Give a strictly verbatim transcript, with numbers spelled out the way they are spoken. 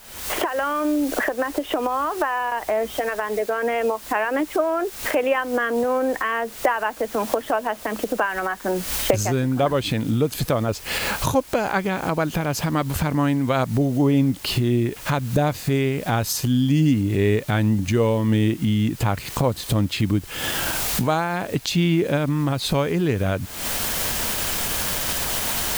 سلام خدمت شما و شنوندگان محترمتون. خیلی هم ممنون از دعوتتون. خوشحال هستم که تو برنامه‌تون شرکت کنم. زنده باشین. لطفتان است. خب اگر اولتر از همه بفرمایین و بگوین که هدف اصلی انجام این تحقیقاتتان چی بود و چی مسائل را